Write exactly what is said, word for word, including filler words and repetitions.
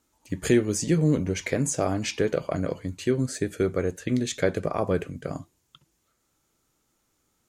Die Priorisierung durch Kennzahlen stellt auch eine Orientierungshilfe bei der Dringlichkeit der Bearbeitung dar.